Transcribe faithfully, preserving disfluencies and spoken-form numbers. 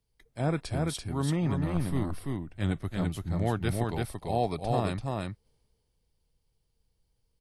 additives, additives remain, remain in, our food, in our food, and it becomes, and it becomes more, difficult more difficult all the time, all the time